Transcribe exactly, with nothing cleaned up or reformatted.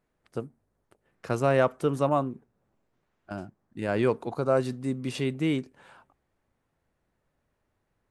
Kaza yaptığım zaman ha, ya yok o kadar ciddi bir şey değil.